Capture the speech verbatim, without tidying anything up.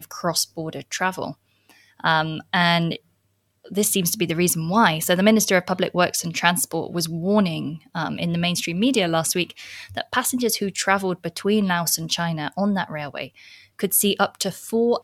cross-border travel. Um, and this seems to be the reason why. So the Minister of Public Works and Transport was warning um, in the mainstream media last week that passengers who travelled between Laos and China on that railway could see up to four